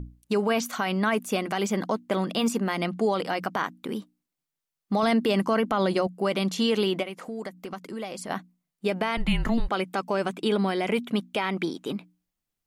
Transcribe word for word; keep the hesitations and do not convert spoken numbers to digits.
ja West High Knightsien välisen ottelun ensimmäinen puoliaika päättyi. Molempien koripallojoukkueiden cheerleaderit huudattivat yleisöä, ja bändin rumpalit takoivat ilmoille rytmikkään biitin.